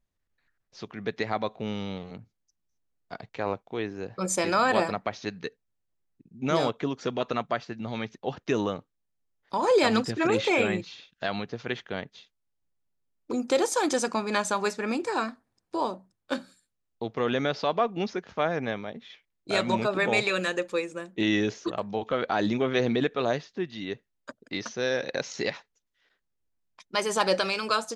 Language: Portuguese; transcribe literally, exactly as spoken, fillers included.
Suco de beterraba com aquela coisa Com que bota na cenoura? pasta de... Não, Não. aquilo que você bota na pasta de normalmente hortelã. É Olha, nunca muito experimentei. refrescante. É muito refrescante. Interessante essa combinação, vou experimentar. Pô, O problema é só a bagunça que faz, né? Mas e é a boca muito bom. vermelhona depois, né? Isso, a boca, a língua vermelha pelo resto do dia. Isso é, é certo. Mas você sabe, eu também não gosto